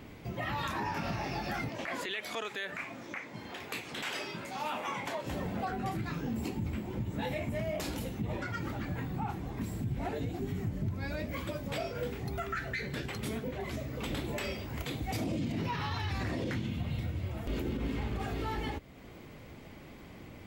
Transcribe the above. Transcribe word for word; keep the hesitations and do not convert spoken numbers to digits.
select করতে